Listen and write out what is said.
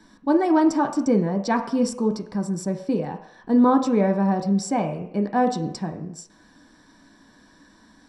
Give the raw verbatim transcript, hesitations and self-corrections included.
When they went out to dinner, Jackie escorted cousin Sophia, and Marjorie overheard him saying, in urgent tones,